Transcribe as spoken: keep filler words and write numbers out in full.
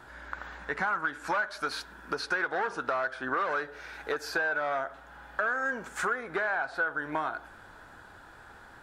It kind of reflects this, the state of orthodoxy, really. It said, uh, earn free gas every month.